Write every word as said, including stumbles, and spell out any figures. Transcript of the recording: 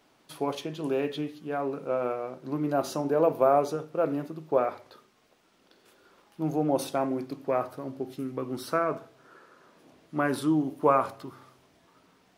forte é de L E D e a, a iluminação dela vaza para dentro do quarto. Não vou mostrar muito o quarto, é um pouquinho bagunçado, mas o quarto